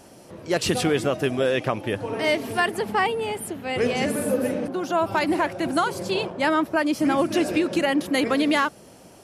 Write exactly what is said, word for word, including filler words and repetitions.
Jak się czujesz na tym kampie? Bardzo fajnie, super jest. Dużo fajnych aktywności. Ja mam w planie się nauczyć piłki ręcznej, bo nie miałam